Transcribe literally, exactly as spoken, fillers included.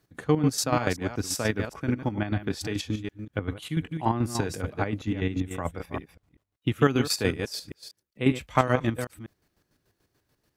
coincide with the site of clinical manifestation of acute onset of I G A nephropathy. He further states, H. para